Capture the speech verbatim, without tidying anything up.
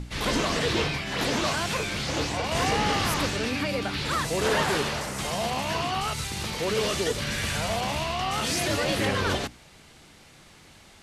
懐に入ればこれはどうだ。これはどうだ。